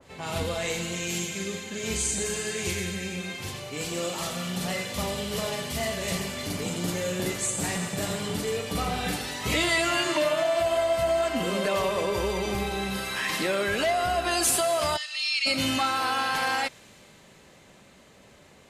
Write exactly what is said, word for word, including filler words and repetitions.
How I need you, please believe me. In your arms I found my heaven. In your lips I'm down to part. Even though your love is all I need in my